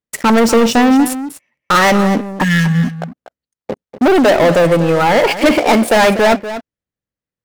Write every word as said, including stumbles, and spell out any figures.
conversations. I'm um, a little bit older than you are, and so I grew up